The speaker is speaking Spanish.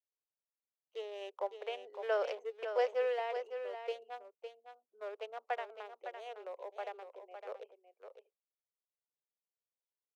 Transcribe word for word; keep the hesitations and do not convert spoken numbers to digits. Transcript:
que compren lo, ese tipo de celular y no tengan, no tengan, no lo tengan para mantenerlo o para mantenerlo.